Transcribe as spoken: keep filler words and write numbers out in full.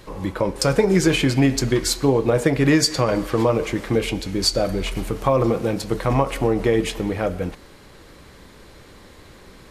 be confident. So I think these issues need to be explored, and I think it is time for a monetary commission to be established and for Parliament then to become much more engaged than we have been.